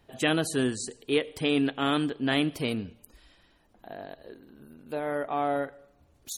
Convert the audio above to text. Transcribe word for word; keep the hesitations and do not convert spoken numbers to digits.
Genesis eighteen and nineteen, uh, there are